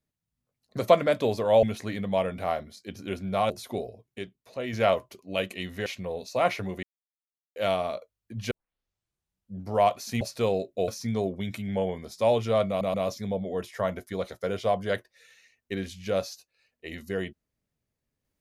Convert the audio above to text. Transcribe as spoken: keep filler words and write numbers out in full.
the fundamentals are all mostly into modern times. It's there's not school. It plays out like a traditional slasher movie. Uh, just brought still a single winking moment of nostalgia, not, not, not a single moment where it's trying to feel like a fetish object. It is just a very